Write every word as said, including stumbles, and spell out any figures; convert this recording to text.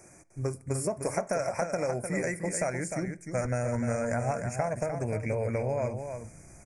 بز- بالظبط. وحتى حتى لو في اي كورس على اليوتيوب، انا ما يعني مش هعرف اخده غير لو لو هو